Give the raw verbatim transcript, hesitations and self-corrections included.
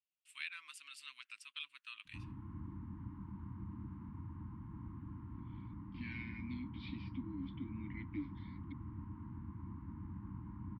Fuera, más o menos una vuelta al Zócalo fue todo lo que hice. Ya, no, pues sí, estuvo, estuvo muy rápido.